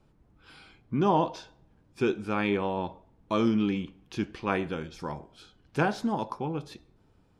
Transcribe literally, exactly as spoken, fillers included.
Not that they are only to play those roles. That's not a quality.